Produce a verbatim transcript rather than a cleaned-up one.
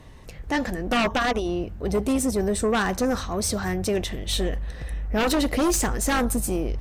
但可能到巴黎，我就第一次觉得说哇，真的好喜欢这个城市，然后就是可以想象自己